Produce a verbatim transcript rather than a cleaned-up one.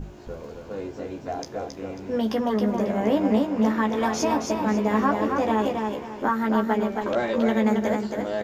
මේක මේක මෙතන වෙන්නේ දහඅට ලක්ෂ අසූ පන්දාහක් විතරයි. වාහනේ බලපන් මුලක නැන්දර